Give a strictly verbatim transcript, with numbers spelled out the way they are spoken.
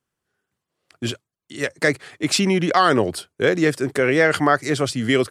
Dus ja, kijk, ik zie nu die Arnold. Hè, die heeft een carrière gemaakt. Eerst was hij wereld